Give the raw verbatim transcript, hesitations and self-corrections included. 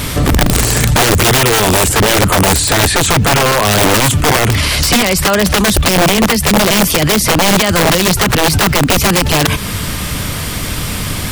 El acceso, pero a esperar. Sí, a esta hora estamos pendientes de una audiencia de Sevilla, donde hoy está previsto que empiece a declarar